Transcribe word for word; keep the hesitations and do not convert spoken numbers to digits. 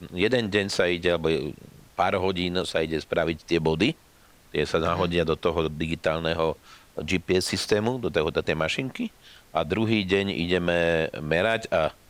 jeden deň sa ide, alebo pár hodín sa ide spraviť tie body, tie sa nahodia do toho digitálneho G P S systému, do toho, do tej mašinky a druhý deň ideme merať a